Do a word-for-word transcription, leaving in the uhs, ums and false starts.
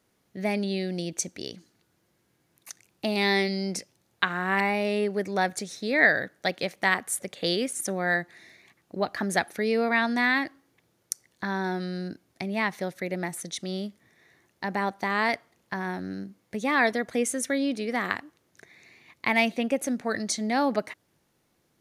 than you need to be. And I would love to hear, like, if that's the case or what comes up for you around that. Um, and yeah, feel free to message me about that. Um, but yeah, are there places where you do that? And I think it's important to know because